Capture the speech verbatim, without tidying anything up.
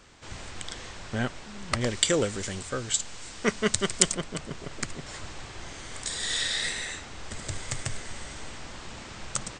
Well, I gotta kill everything first.